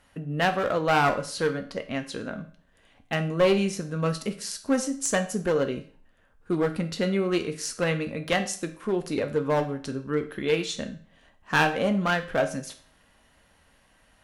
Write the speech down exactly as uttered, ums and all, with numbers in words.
would never allow a servant to answer them, and ladies of the most exquisite sensibility, who were continually exclaiming against the cruelty of the vulgar to the brute creation, have in my presence